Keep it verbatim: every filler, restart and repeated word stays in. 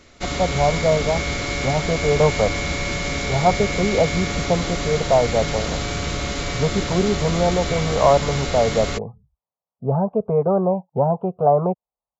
आपका ध्यान जाएगा यहाँ के पेड़ों पर। यहाँ पे कई अजीब किस्म के पेड़ पाए जाते हैं जो कि पूरी दुनिया में कहीं और नहीं पाए जाते। यहाँ के पेड़ों ने यहाँ के क्लाइमेट